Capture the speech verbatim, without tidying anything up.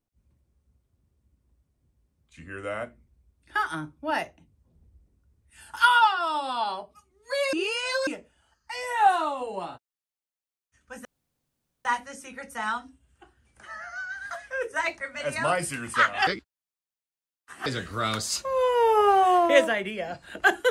Did you hear that? Uh-uh. What? Oh! Really? Ew! Was that the secret sound? Was that your video? That's my secret sound. These are gross. His idea.